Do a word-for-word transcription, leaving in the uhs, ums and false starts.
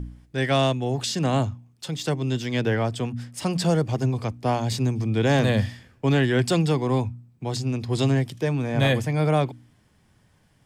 내가 뭐 혹시나 청취자분들 중에 내가 좀 상처를 받은 것 같다 하시는 분들은 네. 오늘 열정적으로 멋있는 도전을 했기 때문에 네. 라고 생각을 하고